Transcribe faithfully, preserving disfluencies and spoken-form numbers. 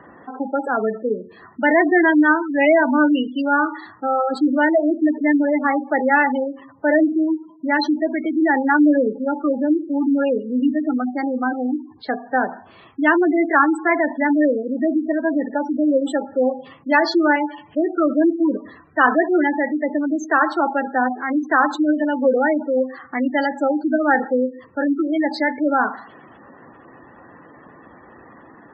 खूपच आवडते. बऱ्याच जणांना वेळेअभावी किंवा शिजवायला येत नसल्यामुळे हा एक पर्याय आहे, परंतु या शीतपेटीतील अन्नामुळे किंवा फ्रोझन फूडमुळे विविध समस्या निर्माण होऊ शकतात. यामध्ये ट्रान्स फॅट असल्यामुळे हृदयविकाराचा झटका सुद्धा येऊ शकतो. याशिवाय हे फ्रोझन फूड ताजं ठेवण्यासाठी त्याच्यामध्ये स्टार्च वापरतात आणि स्टार्चमुळे त्याला गोडवा येतो आणि त्याला चव सुद्धा वाढते. परंतु हे लक्षात ठेवा,